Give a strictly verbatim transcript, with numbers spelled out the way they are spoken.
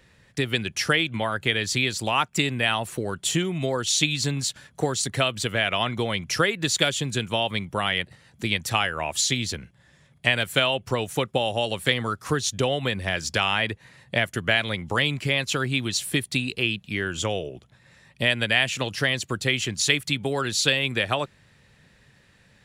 In the trade market, as he is locked in now for two more seasons. Of course, the Cubs have had ongoing trade discussions involving Bryant the entire offseason. N F L Pro Football Hall of Famer Chris Dolman has died after battling brain cancer. He was fifty-eight years old. And the National Transportation Safety Board is saying the helicopter